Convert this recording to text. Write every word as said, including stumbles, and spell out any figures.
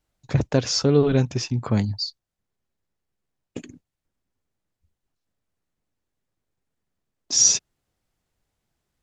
Nunca estar solo durante cinco años. Sí,